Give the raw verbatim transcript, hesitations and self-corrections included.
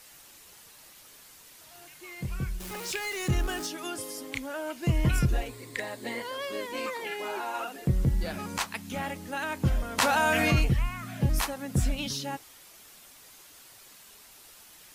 Traded in my truths and rubins. Like the Batman, yeah. I got a Glock in my Rari, seventeen shot.